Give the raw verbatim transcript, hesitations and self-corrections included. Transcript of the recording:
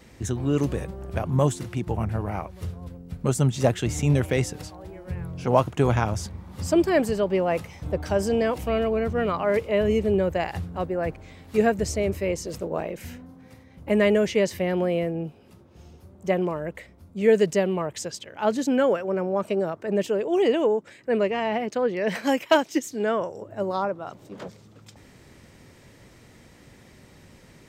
It's a little bit about most of the people on her route. Most of them she's actually seen their faces. She'll walk up to a house. Sometimes it'll be like the cousin out front or whatever, and I'll, I'll even know that. I'll be like, you have the same face as the wife. And I know she has family in Denmark. You're the Denmark sister. I'll just know it when I'm walking up. And then she'll be like, oh, hello. And I'm like, I, I told you. Like, I'll just know a lot about people.